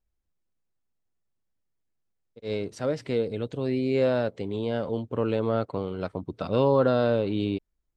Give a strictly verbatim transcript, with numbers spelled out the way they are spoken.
Eh, sabes que el otro día tenía un problema con la computadora